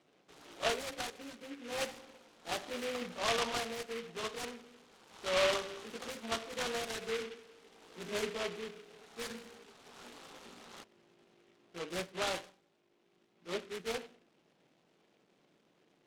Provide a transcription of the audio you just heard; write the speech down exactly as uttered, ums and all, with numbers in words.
Oh yes, I think this net actually all of my net is broken. So it's a quick mosquito net I did with the help of this thing. So guess what? Those people